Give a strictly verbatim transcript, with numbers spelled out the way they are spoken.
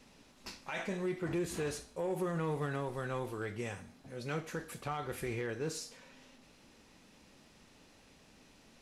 I can reproduce this over and over and over and over again. There's no trick photography here. This